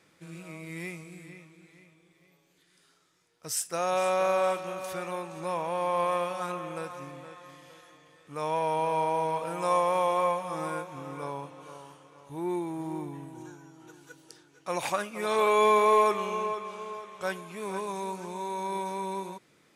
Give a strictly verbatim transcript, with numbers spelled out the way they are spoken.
أستغفر الله الذي لا إله إلا هو الحي القيوم